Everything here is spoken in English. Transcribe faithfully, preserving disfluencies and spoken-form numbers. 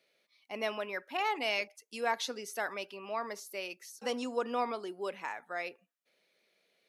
And then when you're panicked, you actually start making more mistakes than you would normally would have, right?